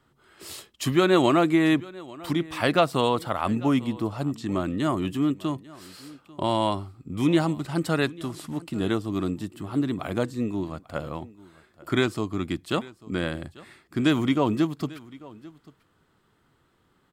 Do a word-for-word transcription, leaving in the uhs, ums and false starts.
주변에 워낙에 불이 밝아서 잘 안 보이기도 하지만요. 요즘은 또 어, 눈이 한, 한 차례 또 수북히 내려서 그런지 좀 하늘이 맑아진 것 같아요. 그래서 그러겠죠. 네. 근데 우리가 언제부터